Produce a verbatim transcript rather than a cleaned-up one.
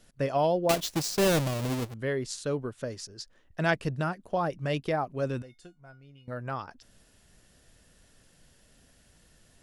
They all watched the ceremony with very sober faces, and I could not quite make out whether they took my meaning or not.